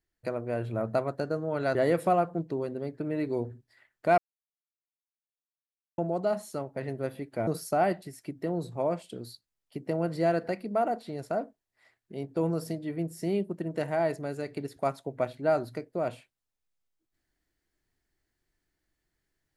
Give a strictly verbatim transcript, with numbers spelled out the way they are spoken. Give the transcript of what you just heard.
aquela viagem lá. Eu tava até dando uma olhada. Já ia falar com tu, ainda bem que tu me ligou. Cara, acomodação que a gente vai ficar. Nos sites que tem uns hostels que tem uma diária até que baratinha, sabe? Em torno assim de vinte e cinco, trinta reais, mas é aqueles quartos compartilhados. O que é que tu acha?